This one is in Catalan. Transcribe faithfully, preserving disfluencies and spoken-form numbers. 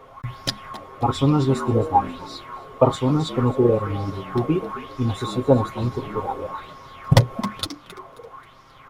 Persones destinatàries: persones que no toleren el Covid i necessiten estar incorporades.